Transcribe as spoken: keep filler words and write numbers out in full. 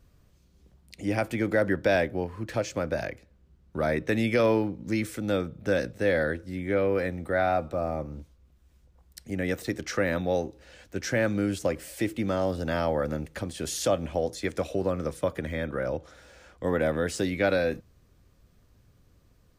you have to go grab your bag. Well, who touched my bag? Right? Then you go leave from the, the there. You go and grab, um, you know, you have to take the tram. Well, the tram moves like fifty miles an hour and then comes to a sudden halt. So you have to hold onto the fucking handrail or whatever. So you got to